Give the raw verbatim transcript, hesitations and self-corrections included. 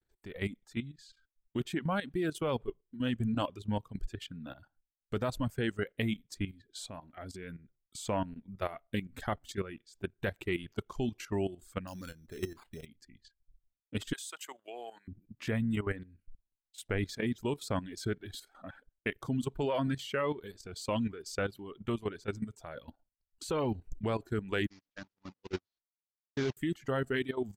the eighties, which it might be as well, but maybe not. There's more competition there. But that's my favourite eighties song, as in song that encapsulates the decade, the cultural phenomenon that is the eighties. It's just such a warm, genuine space age love song. It's a, it's, it comes up a lot on this show. It's a song that says what does what it says in the title. So, welcome, ladies and gentlemen, to the Future Drive Radio